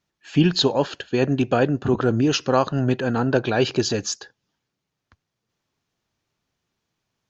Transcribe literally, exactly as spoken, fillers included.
Viel zu oft werden die beiden Programmiersprachen miteinander gleichgesetzt.